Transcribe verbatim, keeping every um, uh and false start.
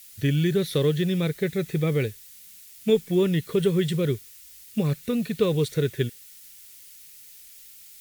ଦିଲ୍ଲୀର ସରୋଜିନୀ ମାର୍କେଟରେ ଥିବାବେଳେ ମୋ ପୁଅ ନିଖୋଜ ହୋଇଯିବାରୁ ମୁଁ ଆତଙ୍କିତ ଅବସ୍ଥାରେ ଥିଲି।